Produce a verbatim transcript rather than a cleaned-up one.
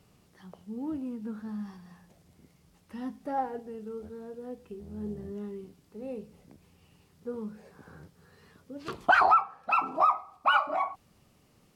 Está muy enojada. Está tan enojada que van a dar en tres, dos, uno.